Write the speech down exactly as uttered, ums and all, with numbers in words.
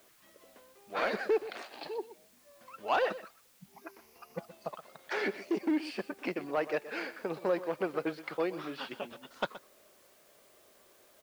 What? What? You shook him like a like one of those coin machines.